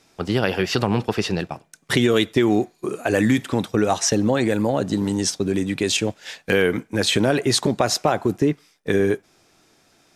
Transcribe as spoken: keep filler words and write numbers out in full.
dire, et réussir dans le monde professionnel. Pardon. Priorité au, à la lutte contre le harcèlement également, a dit le ministre de l'Éducation euh, nationale. Est-ce qu'on ne passe pas à côté euh,